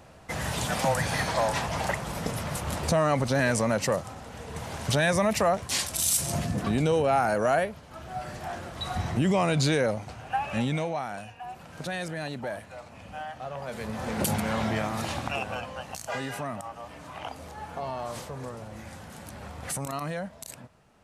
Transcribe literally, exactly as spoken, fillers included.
I'm holding vehicle. Turn around, put your hands on that truck. Put your hands on the truck. You know why, right? You going to jail, and you know why. Put your hands behind your back. I don't have anything on me, I'm gonna be honest. Where you from? Uh, from around here. From around here?